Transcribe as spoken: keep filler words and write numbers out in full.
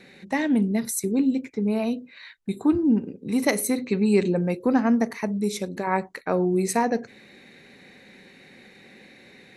الدعم النفسي والاجتماعي بيكون ليه تأثير كبير لما يكون عندك حد يشجعك أو يساعدك